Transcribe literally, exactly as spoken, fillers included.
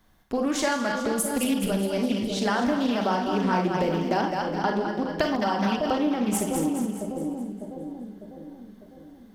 ಪುರುಷ ಮತ್ತು ಸ್ತ್ರೀ ಧ್ವನಿಯಲ್ಲಿ ಶ್ಲಾಘನೀಯವಾಗಿ ಹಾಡಿದ್ದರಿಂದ ಅದು ಉತ್ತಮವಾಗಿ ಪರಿಣಮಿಸಿತು.